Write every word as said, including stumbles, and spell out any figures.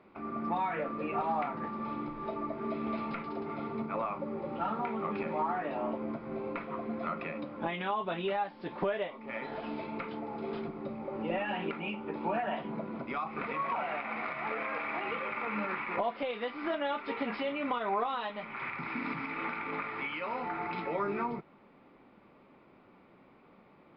Mario, we are. Hello? I'm gonna look okay. at Mario. Okay. I know, but he has to quit it. Okay. Yeah, he needs to quit it. The offer did. Okay, this is enough to continue my run. Deal or no